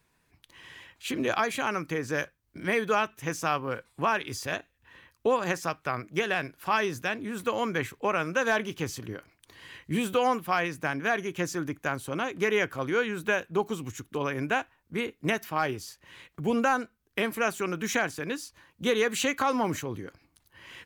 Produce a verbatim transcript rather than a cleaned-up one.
Şimdi Ayşe Hanım teyze mevduat hesabı var ise o hesaptan gelen faizden yüzde on beş oranında vergi kesiliyor. yüzde on faizden vergi kesildikten sonra geriye kalıyor yüzde dokuz buçuk dolayında bir net faiz. Bundan enflasyonu düşerseniz geriye bir şey kalmamış oluyor.